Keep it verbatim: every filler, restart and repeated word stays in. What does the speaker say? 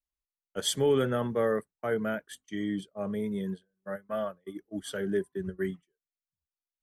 A smaller number of Pomaks, Jews, Armenians and Romani also lived in the region.